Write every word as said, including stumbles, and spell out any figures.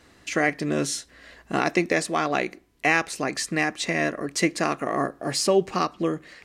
distracting us. Uh, I think that's why like apps like Snapchat or TikTok are, are, are so popular,